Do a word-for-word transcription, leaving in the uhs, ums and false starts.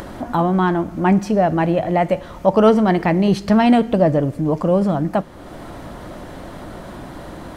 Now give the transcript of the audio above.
అవమానం మంచిగా మరి లేకపోతే ఒకరోజు మనకు అన్నీ ఇష్టమైనట్టుగా జరుగుతుంది, ఒకరోజు అంత